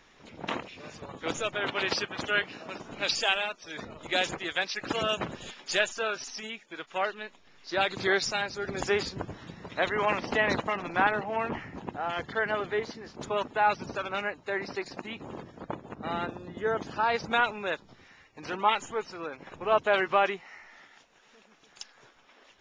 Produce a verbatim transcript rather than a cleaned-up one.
Hey, what's up, everybody? Shippensburg. A shout out to you guys at the Adventure Club, Gesso, Seek, the department, Geography Earth Science Organization, everyone who's standing in front of the Matterhorn. Uh, current elevation is twelve thousand seven hundred thirty-six feet on Europe's highest mountain lift in Zermatt, Switzerland. What up, everybody?